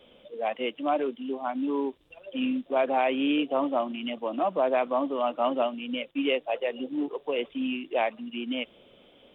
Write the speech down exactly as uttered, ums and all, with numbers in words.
ဆိုတာတဲ့ကျမတို့ဒီလိုဟာမျိုးဒီဘာသာရေးခေါင်းဆောင်နေနဲ့ပေါ့နော်ဘာသာပေါင်းစုံခေါင်းဆောင်နေနဲ့ပြီးတဲ့အခါကျလူမှုအဖွဲ့အစည်းကလူတွေနဲ့